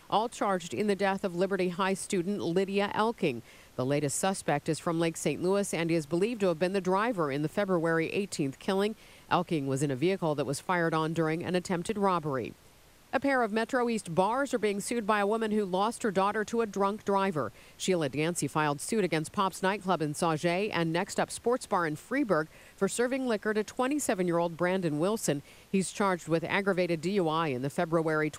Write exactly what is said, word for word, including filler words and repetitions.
all charged in the death of Liberty High student Lydia Elking. The latest suspect is from Lake Saint Louis and is believed to have been the driver in the February eighteenth killing. Elking was in a vehicle that was fired on during an attempted robbery. A pair of Metro East bars are being sued by a woman who lost her daughter to a drunk driver. Sheila Dancy filed suit against Pop's nightclub in Sauget and Next Up Sports Bar in Freeburg for serving liquor to twenty-seven-year-old Brandon Wilson. He's charged with aggravated D U I in the February